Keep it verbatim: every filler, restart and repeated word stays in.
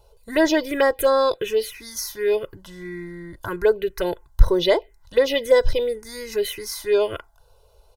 Le jeudi matin, je suis sur du... un bloc de temps projet. Le jeudi après-midi, je suis sur